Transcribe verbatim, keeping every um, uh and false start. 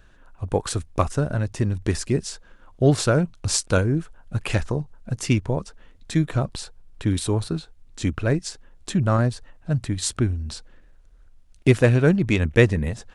a box of butter and a tin of biscuits, also a stove, a kettle, a teapot, two cups, two saucers, two plates, two knives and two spoons. If there had only been a bed in it,